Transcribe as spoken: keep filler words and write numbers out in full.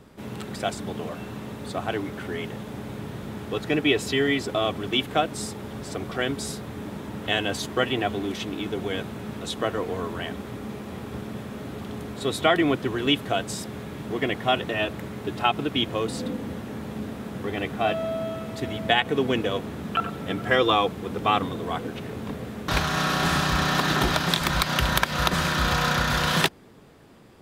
accessible door. So how do we create it? Well, it's going to be a series of relief cuts, some crimps, and a spreading evolution either with a spreader or a ramp. So starting with the relief cuts, we're going to cut at the top of the B-post, we're going to cut to the back of the window and parallel with the bottom of the rocker tube.